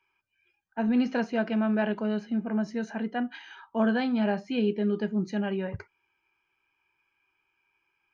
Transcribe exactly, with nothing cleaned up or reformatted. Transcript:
Administrazioak eman beharreko edozein informazio sarritan ordainarazi egiten dute funtzionarioek.